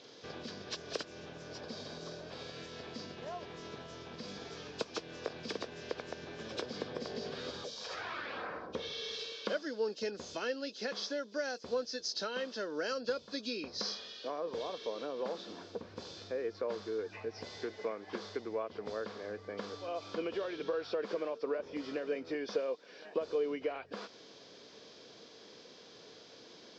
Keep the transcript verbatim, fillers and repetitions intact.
Everyone can finally catch their breath once it's time to round up the geese. Oh, that was a lot of fun. That was awesome. Hey, it's all good. It's good fun. It's good to watch them work and everything. Well, the majority of the birds started coming off the refuge and everything too, so luckily we got